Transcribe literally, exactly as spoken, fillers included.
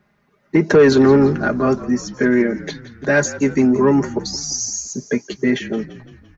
Little is known about this period, thus giving room for speculation.